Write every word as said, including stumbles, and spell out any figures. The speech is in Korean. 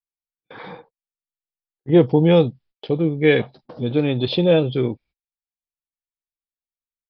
이게 보면 저도 그게 예전에 인제 신의 한 수